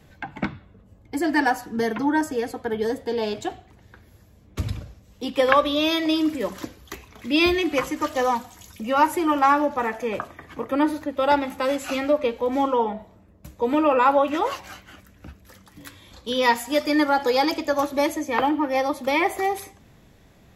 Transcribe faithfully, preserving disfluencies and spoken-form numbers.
Es el de las verduras y eso, pero yo de este le he hecho. Y quedó bien limpio. Bien limpiecito quedó. Yo así lo lavo para que... Porque una suscriptora me está diciendo que cómo lo, cómo lo lavo yo. Y así ya tiene rato. Ya le quité dos veces, ya lo enjuagué dos veces.